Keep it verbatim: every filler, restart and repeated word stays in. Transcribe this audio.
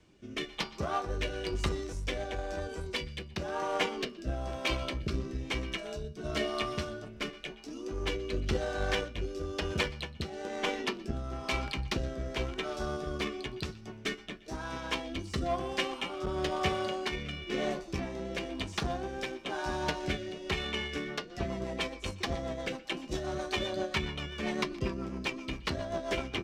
Brothers and sisters, don't love it at all. Do your good and not the wrong. Time is so hard, yet men survive. Let's get together and do